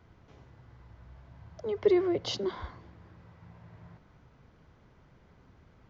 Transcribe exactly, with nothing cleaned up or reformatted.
непривычно